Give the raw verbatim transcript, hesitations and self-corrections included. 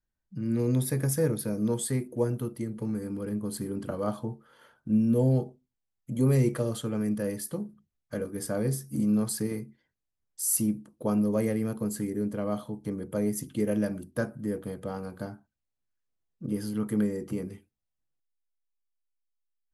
No, no sé qué hacer, o sea, no sé cuánto tiempo me demora en conseguir un trabajo. No, yo me he dedicado solamente a esto, a lo que sabes, y no sé si cuando vaya a Lima conseguiré un trabajo que me pague siquiera la mitad de lo que me pagan acá. Y eso es lo que me detiene.